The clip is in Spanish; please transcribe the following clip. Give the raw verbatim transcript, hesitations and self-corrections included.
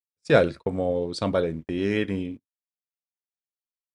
especial, como San Valentín y...